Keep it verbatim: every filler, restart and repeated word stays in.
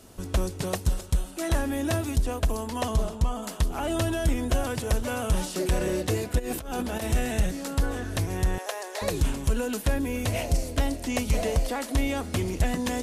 Girl, I'm in love with your mama. I wanna indulge your love. She got a day play for my head. Ololufemi, plenty, you dey charge me up, give me energy.